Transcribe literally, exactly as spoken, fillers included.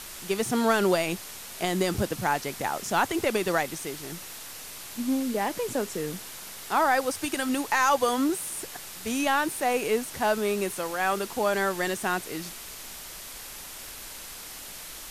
give it some runway, and then put the project out. So I think they made the right decision. Mm-hmm. Yeah, I think so too. All right. Well, speaking of new albums, Beyonce is coming. It's around the corner. Renaissance is